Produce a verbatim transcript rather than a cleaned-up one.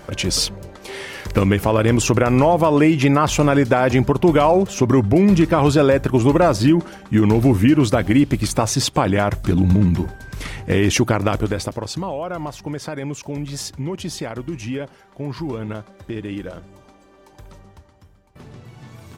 mortes. Também falaremos sobre a nova lei de nacionalidade em Portugal, sobre o boom de carros elétricos no Brasil e o novo vírus da gripe que está a se espalhar pelo mundo. É este o cardápio desta próxima hora, mas começaremos com o noticiário do dia com Joana Pereira.